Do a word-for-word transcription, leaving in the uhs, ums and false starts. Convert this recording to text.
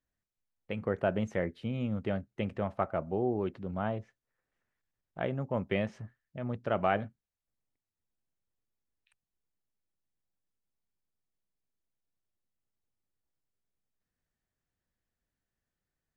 Tem que cortar bem certinho, tem, tem que ter uma faca boa e tudo mais. Aí não compensa, é muito trabalho.